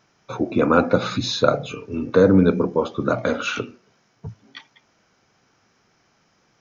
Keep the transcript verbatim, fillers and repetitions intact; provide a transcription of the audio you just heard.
Fu chiamata "fissaggio", un termine proposto da Herschel.